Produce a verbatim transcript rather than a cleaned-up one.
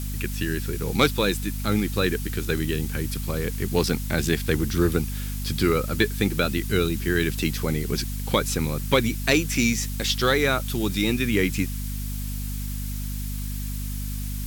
take it seriously at all. Most players did, only played it because they were getting paid to play it. It wasn't as if they were driven to do it. A bit, think about the early period of T twenty. It was quite similar. By the eighties, Australia, towards the end of the eighties,